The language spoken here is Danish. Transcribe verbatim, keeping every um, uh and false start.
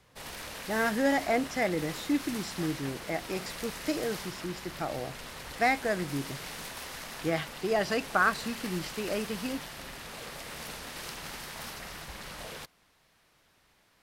Jeg har hørt, at antallet af syfilis-smittede er eksploderet de sidste par år. Hvad gør vi ved det? Ja, det er altså ikke bare syfilis, det er i det hele